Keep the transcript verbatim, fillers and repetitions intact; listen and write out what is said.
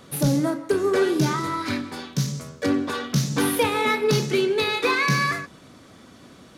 Solo tuya.